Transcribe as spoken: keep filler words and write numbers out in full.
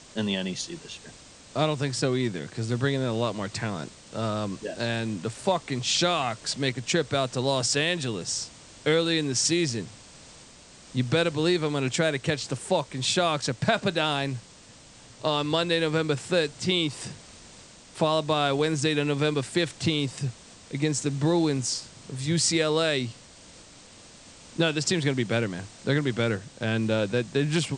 in the N E C this year. I don't think so either, because they're bringing in a lot more talent. Um, yeah. And the fucking Sharks make a trip out to Los Angeles early in the season. You better believe I'm going to try to catch the fucking Sharks at Pepperdine on Monday, November thirteenth, followed by Wednesday to November fifteenth against the Bruins of U C L A. No, this team's going to be better, man. They're going to be better. And uh, they're just